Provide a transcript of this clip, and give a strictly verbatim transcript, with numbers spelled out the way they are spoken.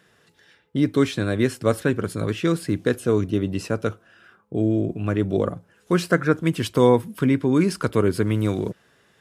И точный навес двадцать пять процентов у Челси и пять целых девять десятых у Марибора. Хочется также отметить, что Филиппе Луис, который заменил